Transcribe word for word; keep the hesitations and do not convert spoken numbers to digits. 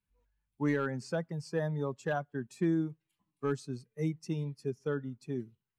We are in Second Samuel chapter two, verses eighteen to thirty-two.